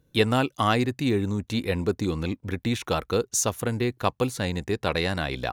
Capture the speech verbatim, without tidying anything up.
എന്നാൽ ആയിരത്തി എഴുന്നൂറ്റി എൺപത്തിയൊന്നിൽ ബ്രിട്ടീഷുകാർക്ക് സഫ്രൻ്റെ കപ്പൽ സൈന്യത്തെ തടയാനായില്ല.